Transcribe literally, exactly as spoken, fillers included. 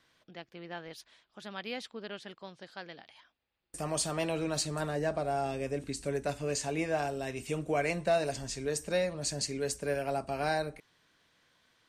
de actividades. José María Escudero es el concejal del área. Estamos a menos de una semana ya para que dé el pistoletazo de salida a la edición cuarenta de la San Silvestre, una San Silvestre de Galapagar